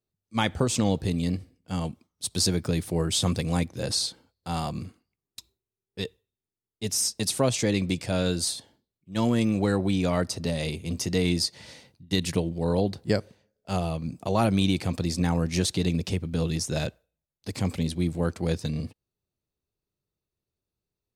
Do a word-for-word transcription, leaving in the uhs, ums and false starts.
my personal opinion, uh, specifically for something like this, um, it, it's it's frustrating because knowing where we are today in today's digital world, yep. um, a lot of media companies now are just getting the capabilities that the companies we've worked with and